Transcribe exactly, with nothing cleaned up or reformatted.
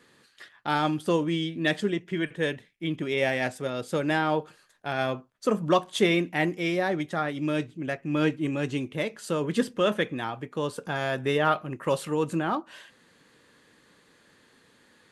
Um, so we naturally pivoted into A I as well. So now uh, sort of blockchain and A I, which are emerge, like merge, emerging tech, so which is perfect now because uh, they are on crossroads now.